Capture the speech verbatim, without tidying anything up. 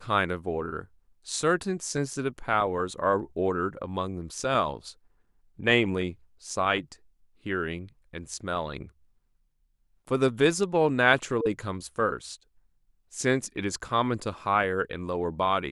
kind of order. Certain sensitive powers are ordered among themselves, namely sight, hearing, and smelling. For the visible naturally comes first, since it is common to higher and lower bodies.